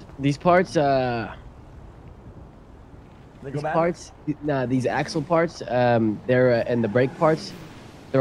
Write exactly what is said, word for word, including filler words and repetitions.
These parts, uh, these parts, nah, these axle parts, um, they're uh, and the brake parts.